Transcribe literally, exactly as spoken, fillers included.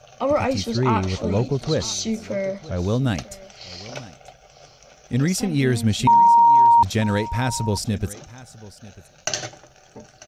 Our ice was actually with a local twist super by Will Knight. In recent years, machines generate passable snippets